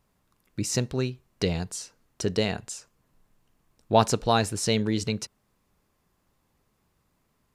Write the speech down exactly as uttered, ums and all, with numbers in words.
We simply dance to dance. Watts applies the same reasoning to